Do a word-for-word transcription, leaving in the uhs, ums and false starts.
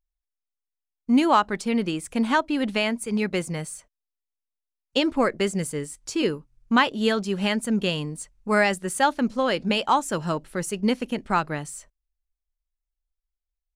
New opportunities can help you advance in your business. Import businesses, too, might yield you handsome gains, whereas the self-employed may also hope for significant progress.